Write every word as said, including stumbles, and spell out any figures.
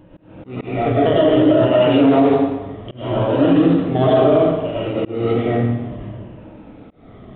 national, model,